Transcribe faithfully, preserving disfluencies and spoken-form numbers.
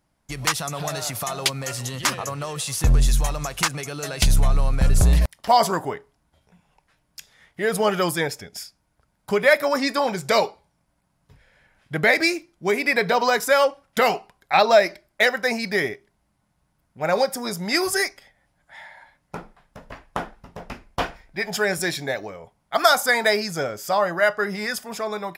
Your bitch, I'm the one that she following messaging. I don't know if she sick, but she swallow my kids, make her look like she swallowing medicine. Pause real quick. Here's one of those instances. Quadeca, what he's doing is dope. The baby, what he did at Double X L, dope. I like everything he did. When I went to his music, didn't transition that well. I'm not saying that he's a sorry rapper. He is from Charlotte, North